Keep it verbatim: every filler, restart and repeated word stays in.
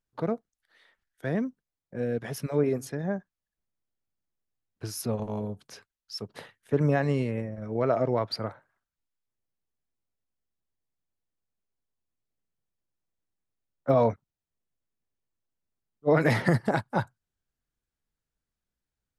مفكرة، فاهم؟ آه، بحيث ان هو ينساها. بالظبط بالظبط. فيلم يعني ولا اروع بصراحة. اه. ولا-